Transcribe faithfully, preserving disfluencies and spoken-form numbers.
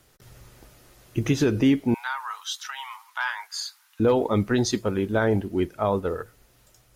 It is a deep, narrow stream banks, low and principally lined with alder.